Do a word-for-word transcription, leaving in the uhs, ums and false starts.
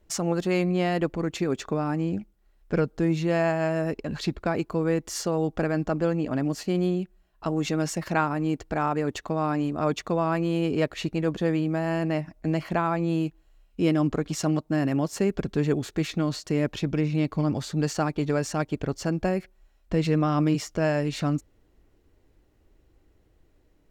Samozřejmě doporučuji očkování, protože chřipka i covid jsou preventabilní onemocnění a můžeme se chránit právě očkováním. A očkování, jak všichni dobře víme, ne, nechrání jenom proti samotné nemoci, protože úspěšnost je přibližně kolem osmdesát až devadesát procent, takže máme jisté šance